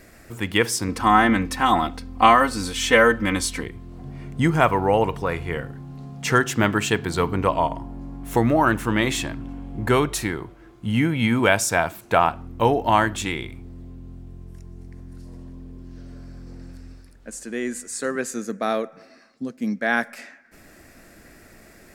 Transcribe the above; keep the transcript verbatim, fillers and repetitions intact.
The gifts and time and talent, ours is a shared ministry. You have a role to play here. Church membership is open to all. For more information, go to u u s f dot org. As today's service is about looking back